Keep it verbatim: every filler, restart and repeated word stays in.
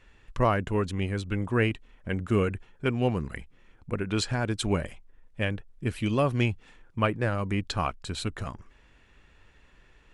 Pride towards me has been great and good and womanly, but it has had its way, and, if you love me, might now be taught to succumb.